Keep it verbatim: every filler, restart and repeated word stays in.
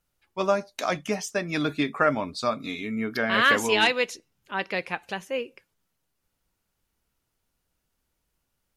Well, I, I guess then you're looking at Cremants, aren't you? And you're going, ah, okay, see, well... I would, I'd go Cap Classique.